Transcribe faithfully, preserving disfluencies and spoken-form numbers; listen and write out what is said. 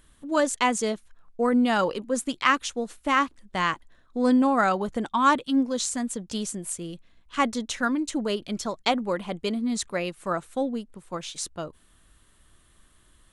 was as if, or no, it was the actual fact that Leonora, with an odd English sense of decency, had determined to wait until Edward had been in his grave for a full week before she spoke.